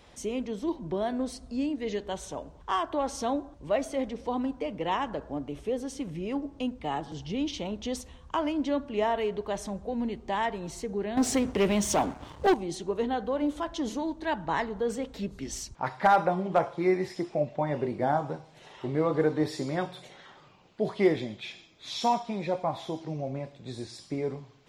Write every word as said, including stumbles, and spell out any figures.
incêndios urbanos e em vegetação. A atuação vai ser de forma integrada com a Defesa Civil em casos de enchentes, além de ampliar a educação comunitária em segurança e prevenção. O vice-governador enfatizou o trabalho das equipes. A cada um daqueles que compõem a brigada, o meu agradecimento, porque, gente, só quem já passou por um momento de desespero